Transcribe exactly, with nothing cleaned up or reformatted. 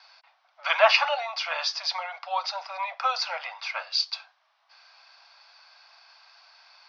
The national interest is more important than the personal interest.